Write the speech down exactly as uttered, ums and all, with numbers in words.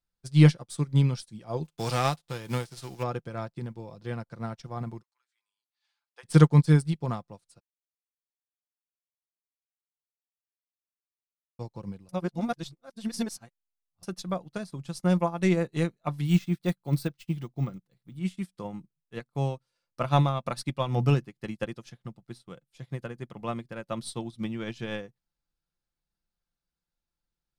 jezdí až absurdní množství aut, pořád, to je jedno, jestli jsou u vlády Piráti, nebo Adriana Krnáčová, nebo teď se dokonce jezdí po náplavce. Toho kormidla. No, moment, když, když myslím, se třeba u té současné vlády je, je a vidíš ji v těch koncepčních dokumentech. Vidíš ji v tom, jako Praha má pražský plán mobility, který tady to všechno popisuje. Všechny tady ty problémy, které tam jsou, zmiňuje, že